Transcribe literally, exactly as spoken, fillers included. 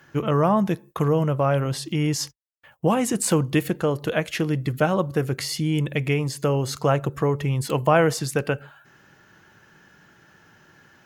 around the coronavirus is, why is it so difficult to actually develop the vaccine against those glycoproteins or viruses that are